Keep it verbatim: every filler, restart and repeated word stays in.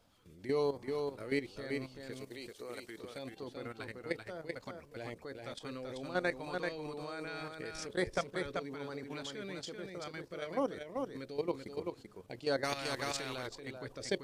Dios, Dios, la Virgen, la Virgen Jesucristo, el Espíritu Santo, pero en las encuestas, las encuestas son obra y como toda humana, se prestan, prestan para manipulaciones y se prestan también para errores metodológicos. Aquí acaba de aparecer la encuesta